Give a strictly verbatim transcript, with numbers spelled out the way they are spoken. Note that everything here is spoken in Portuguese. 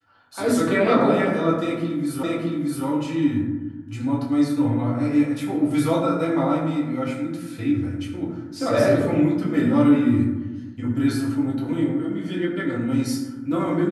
A Só, só que a Espanha, Himalaia, ela tem aquele visual, tem aquele visual de, de moto mais normal. É, é, é, tipo, o visual da, da Himalaia me, eu acho muito feio, velho. Tipo, sei lá, se ele for sério? muito melhor e, e o preço for muito ruim, eu, eu me veria pegando, mas não é o meu